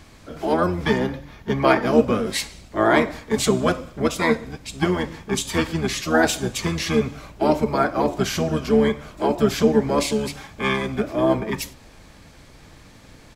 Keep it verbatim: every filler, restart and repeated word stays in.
arm bend in my elbows. All right, and so what what's that doing is taking the stress and the tension off of my off the shoulder joint, off those shoulder muscles, and um, it's